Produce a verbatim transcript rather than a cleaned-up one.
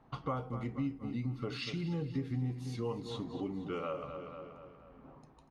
benachbarten Gebieten liegen verschiedene Definitionen zugrunde.